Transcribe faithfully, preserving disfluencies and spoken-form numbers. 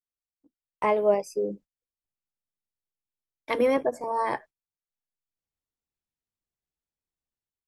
algo así. A mí me pasaba,